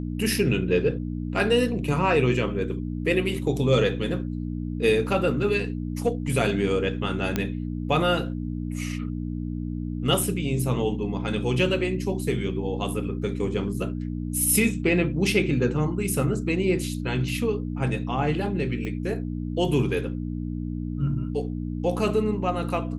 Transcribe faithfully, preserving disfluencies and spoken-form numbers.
Düşünün dedi. Ben de dedim ki hayır hocam dedim. Benim ilkokul öğretmenim e, kadındı ve çok güzel bir öğretmendi. Hani bana nasıl bir insan olduğumu, hani hoca da beni çok seviyordu, o hazırlıktaki hocamız da. Siz beni bu şekilde tanıdıysanız beni yetiştiren kişi hani ailemle birlikte odur dedim. Hı hı. O, o kadının bana kattığı